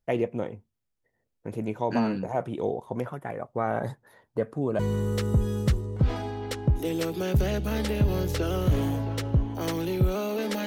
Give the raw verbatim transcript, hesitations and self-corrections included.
ใจเดฟหน่อยมันเทคนิคอลบ้างแต่ถ้า พี โอ เขาไม่เข้าใจหรอกว่าเดฟพูดอะไร They love my vibe and they want some. I only roll with my